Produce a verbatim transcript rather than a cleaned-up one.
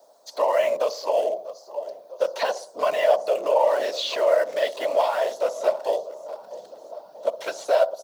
Storing the soul. The testimony of the Lord is sure, making wise the simple. The precepts